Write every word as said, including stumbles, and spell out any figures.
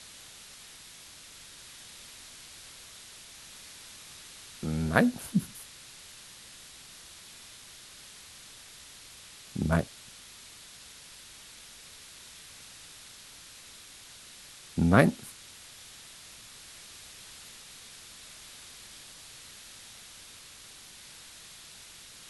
Nein. Nein. Nein.